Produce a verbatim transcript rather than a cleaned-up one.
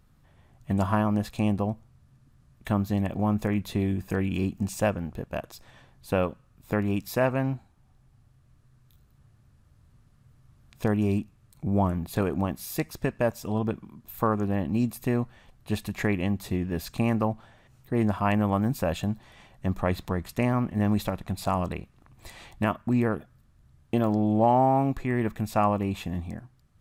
And the high on this candle comes in at one thirty-two, thirty-eight, and seven pipettes. So thirty-eight, seven, thirty-eight, one. So it went six pipettes, a little bit further than it needs to, just to trade into this candle, creating the high in the London session, and price breaks down, and then we start to consolidate. Now, we are in a long period of consolidation in here.